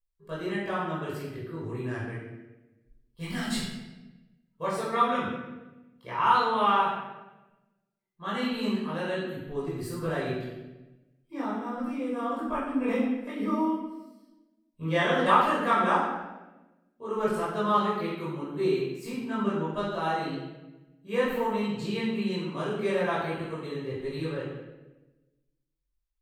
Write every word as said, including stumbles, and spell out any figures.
பதினெட்டாம் நம்பர் சீட்டுக்கு ஓடினார்கள். என்னாச்சு? What's the problem? क्या हुआ? மனைவியின் அலறல் இப்போது விசும்பலாயிற்று. யாராவது ஏதாவது பண்ணுங்களேன், ஐயோ! இங்க யாராவது டாக்டர் இருக்காங்களா? ஒருவர் சத்தமாக கேட்கும் முன்பே சீட் நம்பர் முப்பத்தாறில் இயர்போனில் ஜிஎன்பியின் மறுகேரரா கேட்டுக்கொண்டிருந்த பெரியவர்